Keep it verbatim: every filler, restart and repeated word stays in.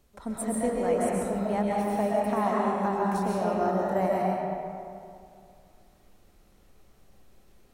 Pontarddulais yn poeni am effaith cael angenrheidiol ar y dref.